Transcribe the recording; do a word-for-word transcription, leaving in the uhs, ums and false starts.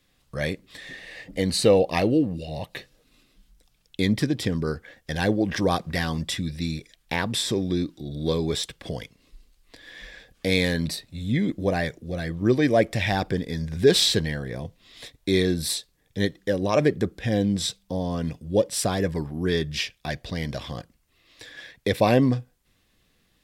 right? And so I will walk into the timber and I will drop down to the absolute lowest point. And you, what I, what I really like to happen in this scenario is, and it, a lot of it depends on what side of a ridge I plan to hunt. If I'm